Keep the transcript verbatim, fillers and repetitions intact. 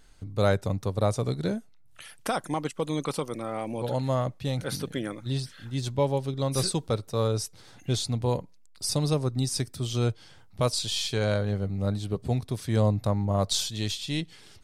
Brighton to wraca do gry? Tak, ma być podobno gotowy na motor. Bo on ma pięknie, liczbowo wygląda super, to jest, wiesz, no bo są zawodnicy, którzy patrzysz się, nie wiem, na liczbę punktów i on tam ma trzydzieści